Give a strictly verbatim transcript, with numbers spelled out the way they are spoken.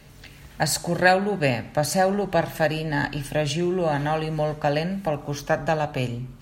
Escorreu-lo bé, passeu-lo per farina i fregiu-lo en oli molt calent pel costat de la pell.